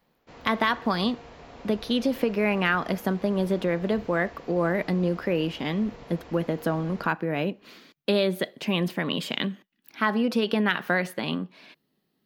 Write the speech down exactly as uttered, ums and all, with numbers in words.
At that point, the key to figuring out if something is a derivative work or a new creation with its own copyright is transformation. Have you taken that first thing